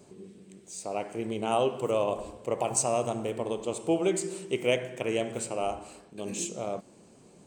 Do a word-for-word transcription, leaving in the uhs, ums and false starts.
serà criminal, però, però pensada també per tots els públics, i crec, creiem que serà doncs, eh,